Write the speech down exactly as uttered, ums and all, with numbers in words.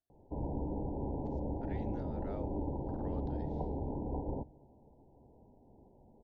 Рейна Рау Родай.